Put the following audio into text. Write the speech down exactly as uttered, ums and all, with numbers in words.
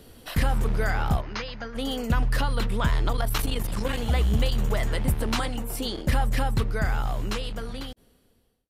Cover girl, Maybelline, I'm colorblind. All I see is green like Mayweather. This the money team. Cover, cover girl, Maybelline.